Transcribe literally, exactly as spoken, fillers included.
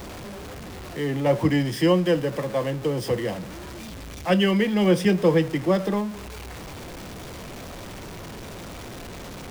en la jurisdicción del departamento de Soriano. Año mil novecientos veinticuatro,